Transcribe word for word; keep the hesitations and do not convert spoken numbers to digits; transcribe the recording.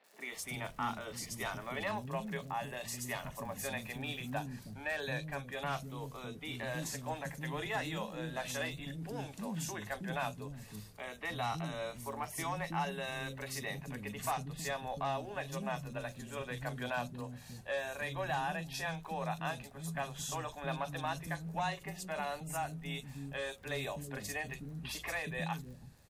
Triestina a uh, Sistiana. Ma veniamo proprio al Sistiana, formazione che milita nel campionato uh, di uh, seconda categoria. Io uh, lascerei il punto sul campionato uh, della uh, formazione al uh, presidente, perché di fatto siamo a una giornata dalla chiusura del campionato uh, regolare. C'è ancora, anche in questo caso solo come la matematica, qualche speranza di uh, playoff. Presidente, ci crede a